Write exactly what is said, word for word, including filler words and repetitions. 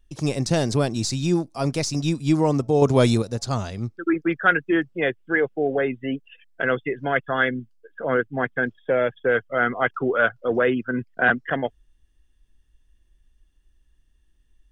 Taking it in turns, weren't you? So you, I'm guessing you, you were on the board, were you, at the time? So we, we kind of did, you know, three or four waves each. And obviously it's my time, it's my turn to surf. So um, I'd caught a, a wave and um, come off